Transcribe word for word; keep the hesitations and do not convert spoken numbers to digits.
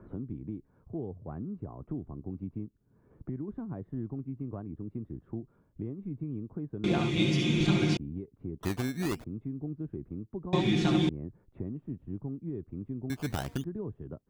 存比例或缓缴住房公积金。比如，上海市公积金管理中心指出，连续经营亏损两年及以上的企业，且职工月平均工资水平不高于上半年全市职工月平均工资百分之六十的，